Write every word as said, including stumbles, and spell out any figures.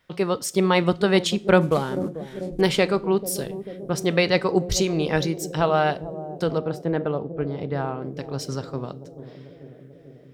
s tím mají o to větší problém, než jako kluci. Vlastně být jako upřímný a říct, hele, tohle prostě nebylo úplně ideální, takhle se zachovat.